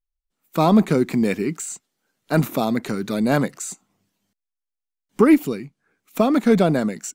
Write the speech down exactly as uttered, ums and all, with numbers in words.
pharmacokinetics, and pharmacodynamics. Briefly, pharmacodynamics